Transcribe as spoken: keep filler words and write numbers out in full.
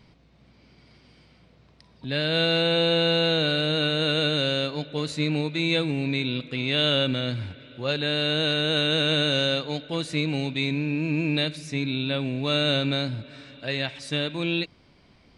لا أقسم بيوم القيامة ولا أقسم بالنفس اللوامة أيحسب